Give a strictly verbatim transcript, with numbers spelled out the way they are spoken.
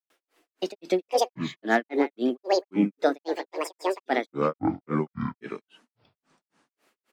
Esto es una lingüe donde hay información para los